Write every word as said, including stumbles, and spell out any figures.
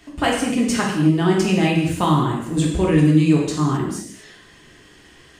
Took place in Kentucky in nineteen eighty-five. It was reported in the New York Times.